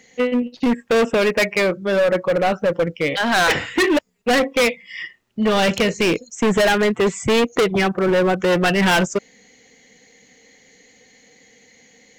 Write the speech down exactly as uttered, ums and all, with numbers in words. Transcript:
chistoso ahorita que me lo recordaste porque Ajá. la verdad es que no, es que sí, sinceramente sí tenía problemas de manejar su